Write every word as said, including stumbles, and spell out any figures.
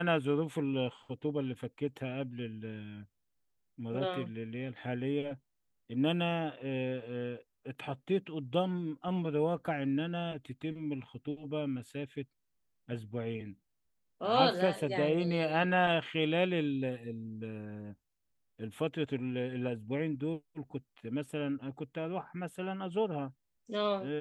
انا ظروف الخطوبه اللي فكيتها قبل ال- مراتي اه. اللي اللي هي الحاليه، ان انا آه، آه، اتحطيت قدام امر واقع ان انا تتم الخطوبه مسافه اسبوعين. اه عارفه، لا صدقيني يعني. انا خلال ال ال الفتره ال- الاسبوعين دول كنت مثلا كنت اروح مثلا ازورها، اه.